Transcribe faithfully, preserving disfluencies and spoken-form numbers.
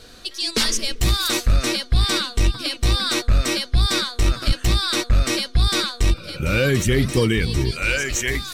Que nós rebola, rebola, rebola, rebola, rebola, rebola. D J Toledo, D J